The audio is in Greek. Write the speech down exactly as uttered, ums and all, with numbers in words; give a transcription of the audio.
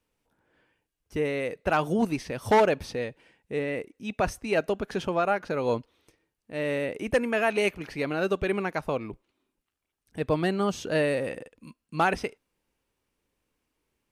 Και τραγούδισε, χόρεψε, ε, είπε αστεία, το έπαιξε σοβαρά, ξέρω εγώ. Ε, ήταν η μεγάλη έκπληξη για μένα, δεν το περίμενα καθόλου. Επομένως, ε, μ' άρεσε...